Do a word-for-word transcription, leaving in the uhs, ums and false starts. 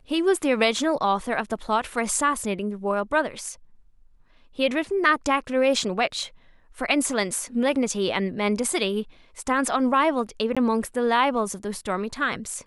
He was the original author of the plot for assassinating the royal brothers. He had written that declaration which, for insolence, malignity and mendicity, stands unrivalled even amongst the libels of those stormy times.